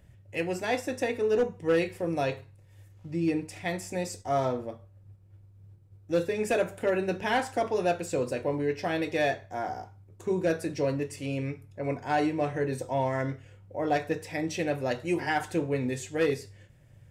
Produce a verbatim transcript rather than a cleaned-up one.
it was nice to take a little break from, like, the intenseness of the things that have occurred in the past couple of episodes, like when we were trying to get uh, Kuga to join the team, and when Ayuma hurt his arm, or, like, the tension of, like, you have to win this race.